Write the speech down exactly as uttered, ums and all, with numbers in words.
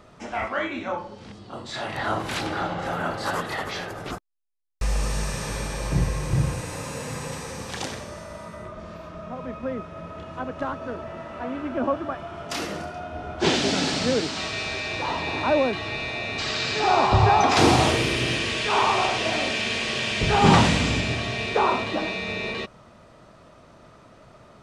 That radio! Outside help will come without outside attention. Help me, please. I'm a doctor. I need to get hold of my... Dude, I was... Oh, no! No! No!